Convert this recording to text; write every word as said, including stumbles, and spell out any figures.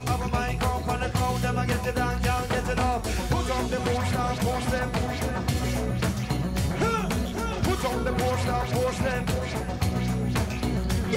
Have a mic up on the crowd, them a get it down, y'all get it up. Put on the post down, post them. Put on the post down, post them.